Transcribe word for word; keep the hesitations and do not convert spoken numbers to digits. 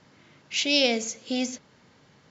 She is his